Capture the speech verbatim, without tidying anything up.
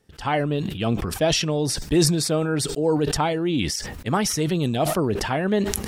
Retirement, young professionals, business owners, or retirees. Am I saving enough for retirement?